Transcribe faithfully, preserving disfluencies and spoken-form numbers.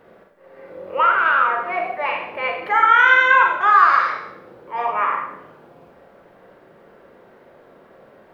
Wow, this thing is so good! Okay.